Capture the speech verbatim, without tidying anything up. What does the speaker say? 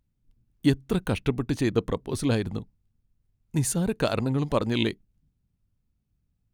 എത്ര കഷ്ടപ്പെട്ട് ചെയ്ത പ്രൊപ്പോസലായിരുന്നു, നിസ്സാര കാരണങ്ങളും പറഞ്ഞല്ലേ.